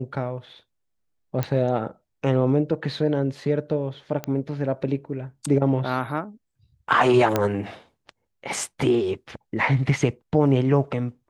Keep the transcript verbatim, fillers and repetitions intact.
un caos. O sea, en el momento que suenan ciertos fragmentos de la película, digamos, Ajá. Ian, Steve, la gente se pone loca en